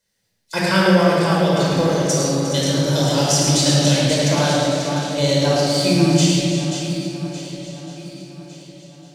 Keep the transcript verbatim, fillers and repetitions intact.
I kind of want to talk about the importance of mental health. Obviously, we just had a giant trial, and that was huge.